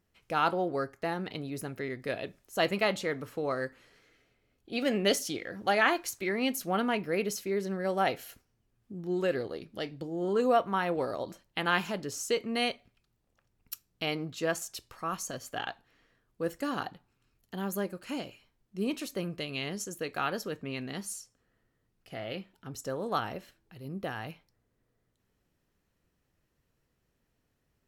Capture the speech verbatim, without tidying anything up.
God will work them and use them for your good. So I think I'd shared before, even this year, like I experienced one of my greatest fears in real life. Literally, like blew up my world. And I had to sit in it and just process that with God. And I was like, okay, the interesting thing is, is that God is with me in this. Okay, I'm still alive. I didn't die.